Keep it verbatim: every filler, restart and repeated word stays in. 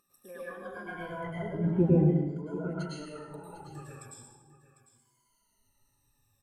Leopold